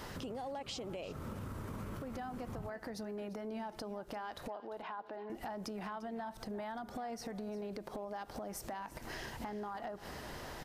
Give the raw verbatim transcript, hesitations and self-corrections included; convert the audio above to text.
Election day. If we don't get the workers we need, then you have to look at what would happen. Uh, do you have enough to man a place, or do you need to pull that place back and not open?